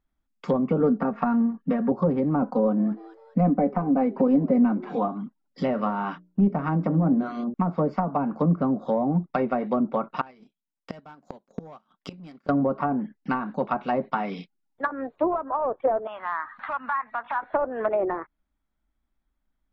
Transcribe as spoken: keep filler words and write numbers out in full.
ท่วมจนล้นตาฟังแบบบ่เคยเห็นมาก่อนแนมไปทางใดก็เห็นแต่น้ำท่วมและว่ามีทหารจำนวนหนึ่งมาช่วยชาวบ้านขนเครื่องของไปไว้บนปลอดภัยแต่บางครอบครัวเก็บเงินเครื่องบ่ทันน้ำก็พัดไหลไปน้ำท่วมโอ้เที่ยวนี่น่ะท่วมบ้านประชาชนมานี่น่ะ